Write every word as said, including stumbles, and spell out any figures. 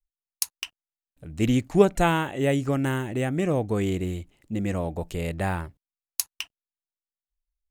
Thiri kuota ya igana rĩa mĩrongo ĩrĩ nĩ mĩrongo kenda.